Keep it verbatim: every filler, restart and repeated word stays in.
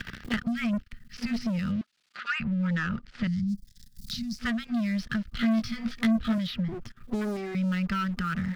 At length, Soussio, quite worn out, said, "Choose seven years of penitence and punishment, or marry my goddaughter."